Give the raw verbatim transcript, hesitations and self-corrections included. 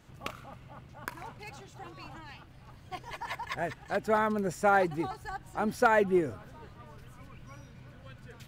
No pictures from behind. that, that's why I'm in the side view. I'm side view.